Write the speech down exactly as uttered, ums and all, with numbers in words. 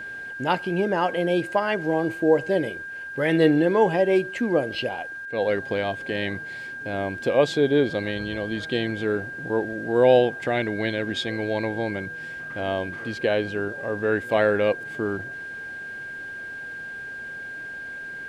knocking him out in a five-run fourth inning. Brandon Nimmo had a two-run shot. Felt like a playoff game. Um, to us it is. I mean, you know, these games are, we're, we're all trying to win every single one of them, and um, these guys are, are very fired up for